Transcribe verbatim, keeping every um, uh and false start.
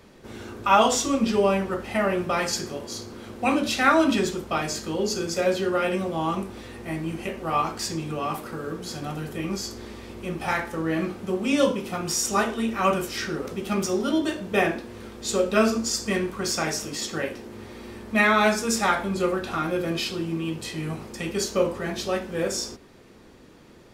I also enjoy repairing bicycles. One of the challenges with bicycles is as you're riding along and you hit rocks and you go off curbs and other things, impact the rim, the wheel becomes slightly out of true. It becomes a little bit bent so it doesn't spin precisely straight. Now as this happens over time, eventually you need to take a spoke wrench like this